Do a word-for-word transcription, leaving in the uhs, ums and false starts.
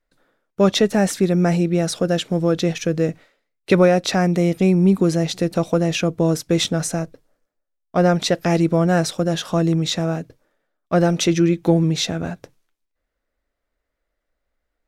با چه تصویر مهیبی از خودش مواجه شده که باید چند دقیقه می‌گذشته تا خودش را باز بشناسد. آدم چه غریبانه از خودش خالی می شود. آدم چه جوری گم می شود.